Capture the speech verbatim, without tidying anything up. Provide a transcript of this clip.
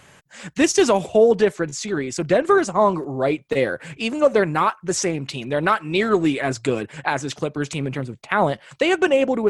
This is a whole different series. So Denver is hung right there. Even though they're not the same team, they're not nearly as good as this Clippers team in terms of talent, they have been able to